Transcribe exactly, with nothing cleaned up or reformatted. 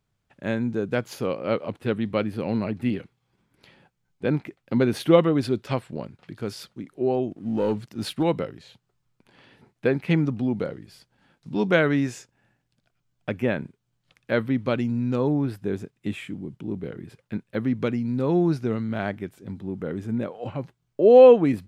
And uh, that's uh, up to everybody's own idea. Then, but the strawberries were a tough one because we all loved the strawberries. Then came the blueberries. The blueberries, again, everybody knows there's an issue with blueberries, and everybody knows there are maggots in blueberries, and there have always